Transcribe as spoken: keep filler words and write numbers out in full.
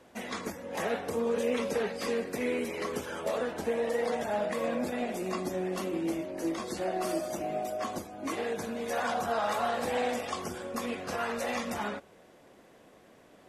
पूरी जचती और तेरे आगे मेरी नहीं एक चलती, ये दुनिया वाले निकाले ना